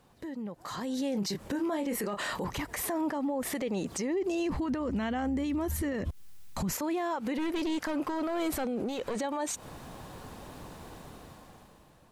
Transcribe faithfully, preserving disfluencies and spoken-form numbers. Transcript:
じゅっぷんの開演じゅっぷんまえですが、お客さんがもうすでにじゅうにんほど並んでいます。細谷ブルーベリー観光農園さんにお邪魔して